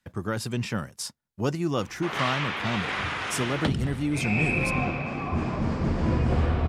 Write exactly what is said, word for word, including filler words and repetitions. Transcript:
Progressive Insurance. Whether you love true crime or comedy, celebrity interviews or news,